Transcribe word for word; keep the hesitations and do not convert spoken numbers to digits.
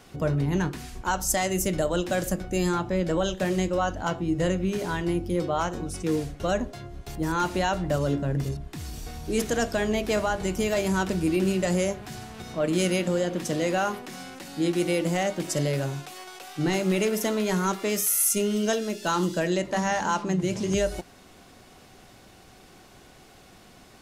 ऊपर में है ना। आप शायद इसे डबल कर सकते हैं। यहाँ पे डबल करने के बाद आप इधर भी आने के बाद उसके ऊपर यहाँ पे आप डबल कर दें। इस तरह करने के बाद देखिएगा यहाँ पे ग्रीन ही रहे और ये रेड हो जाए तो चलेगा, ये भी रेड है तो चलेगा। मैं मेरे विषय में यहाँ पे सिंगल में काम कर लेता है। आप में देख लीजिएगा